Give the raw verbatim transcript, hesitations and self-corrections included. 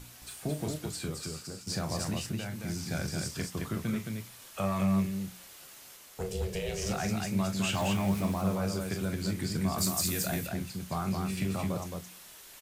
Fokusbezirks. Letztes Jahr war es Lichtenberg, dieses Jahr ist es Treptow-Köpenick. Ähm, Und die Idee ist eigentlich mal zu schauen, normalerweise Viertel der Musik ist immer assoziiert eigentlich mit wahnsinnig viel Rabatt.